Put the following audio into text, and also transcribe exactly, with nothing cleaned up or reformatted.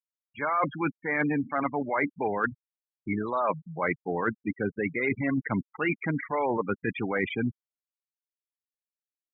Jobs would stand in front of a whiteboard. He loved whiteboards because they gave him complete control of a situation.